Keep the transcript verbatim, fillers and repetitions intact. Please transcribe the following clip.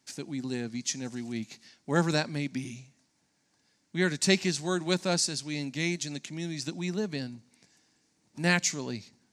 that we live each and every week, wherever that may be. We are to take his word with us as we engage in the communities that we live in, naturally,